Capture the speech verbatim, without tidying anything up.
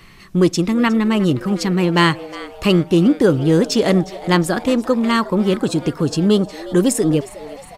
mười chín tháng năm năm hai nghìn không trăm hai mươi ba, thành kính tưởng nhớ tri ân, làm rõ thêm công lao cống hiến của Chủ tịch Hồ Chí Minh đối với sự nghiệp